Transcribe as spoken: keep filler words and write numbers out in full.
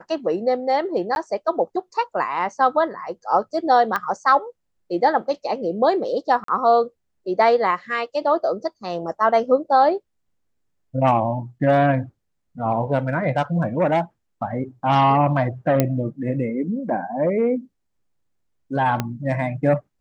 cái vị nêm nếm thì nó sẽ có một chút khác lạ so với lại ở cái nơi mà họ sống, thì đó là một cái trải nghiệm mới mẻ cho họ hơn. Thì đây là hai cái đối tượng khách hàng mà tao đang hướng tới. Rồi ok, rồi ok, mày nói thì tao cũng hiểu rồi đó. Vậy uh, mày tìm được địa điểm để làm nhà hàng chưa?